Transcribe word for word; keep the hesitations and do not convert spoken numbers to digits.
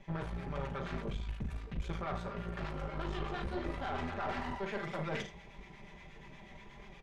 Majtki mają wrażliwość. Przepraszam. To się często zostało. Tak, to się jakoś tam leci.